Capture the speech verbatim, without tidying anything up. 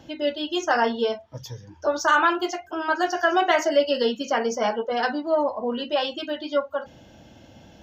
की बेटी की सगाई है। अच्छा जी। तो सामान के चक, मतलब चक्कर में पैसे लेके गई थी चालीस हजार रुपए। अभी वो होली पे आई थी, बेटी जॉब कर